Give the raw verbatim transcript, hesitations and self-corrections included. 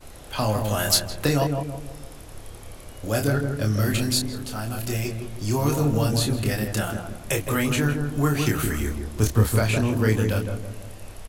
Power plants, they all... Weather, emergency, or time of day, you're the ones who get it done. At Grainger, we're here for you with professional grade industrial.